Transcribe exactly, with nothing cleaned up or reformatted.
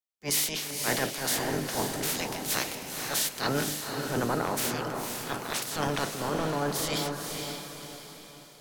bis sich bei der Person bunte Flecke zeigen. Erst dann könnte man aufhören. Ab achtzehnhundertneunundneunzig